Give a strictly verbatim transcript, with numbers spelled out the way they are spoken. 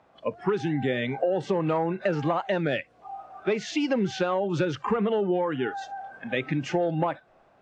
a prison gang also known as La M. They see themselves as criminal warriors, and they control much